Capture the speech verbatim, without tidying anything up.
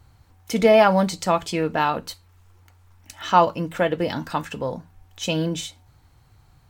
Today I want to talk to you about how incredibly uncomfortable change